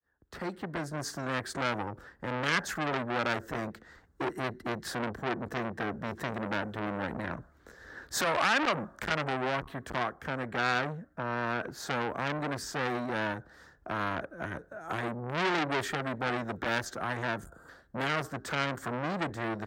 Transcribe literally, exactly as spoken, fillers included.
Take your business to the next level. And that's really what I think it, it, it's an important thing to be thinking about doing right now. So I'm a kind of a walk your talk kind of guy. Uh, so I'm going to say uh, uh, uh, I really wish everybody the best. I have, now's the time for me to do the